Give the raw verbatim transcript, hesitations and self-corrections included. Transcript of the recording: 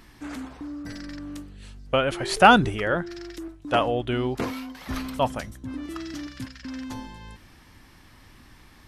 But if I stand here, that will do nothing.